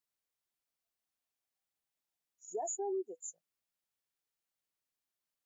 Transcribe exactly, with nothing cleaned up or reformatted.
Ясно видится?